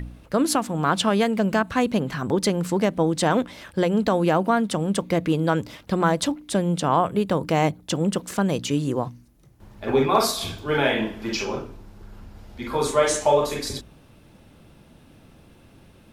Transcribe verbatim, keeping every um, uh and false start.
咁索蓬馬塞因更加批評譚寶政府嘅部長領導有關種族嘅辯論，同埋促進咗呢度嘅種族分離主義。And we must remain vigilant because race politics